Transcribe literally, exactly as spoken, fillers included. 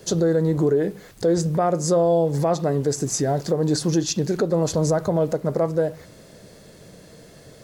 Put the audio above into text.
czy do Jeleniej Góry. To jest bardzo ważna inwestycja, która będzie służyć nie tylko Dolnoślązakom, ale tak naprawdę